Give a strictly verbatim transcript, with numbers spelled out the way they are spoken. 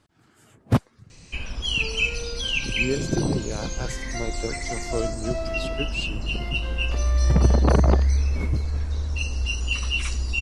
Yesterday I asked my doctor for a new prescription.